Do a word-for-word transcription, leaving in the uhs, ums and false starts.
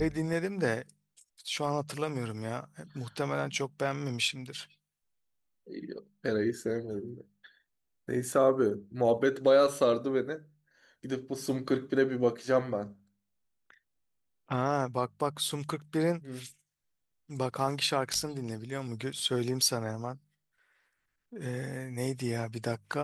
Şey dinledim de şu an hatırlamıyorum ya. Muhtemelen çok beğenmemişimdir. Yok, Eray'ı sevmedim ben. Neyse abi. Muhabbet bayağı sardı beni. Gidip bu Sum kırk bire bir bakacağım ben. Aa, bak bak Sum kırk birin Hı. bak hangi şarkısını dinle biliyor musun? Gö- söyleyeyim sana hemen. Ee, neydi ya bir dakika.